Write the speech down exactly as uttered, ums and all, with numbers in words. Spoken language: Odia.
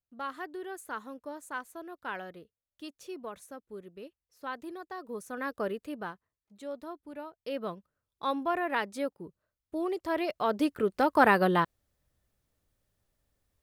ବାହାଦୁର ଶାହଙ୍କ ଶାସନ କାଳରେ କିଛି ବର୍ଷ ପୂର୍ବେ ସ୍ୱାଧୀନତା ଘୋଷଣା କରିଥିବା ଯୋଧପୁର ଏବଂ ଅମ୍ବର ରାଜ୍ୟକୁ ପୁଣିଥରେ ଅଧିକୃତ କରାଗଲା ।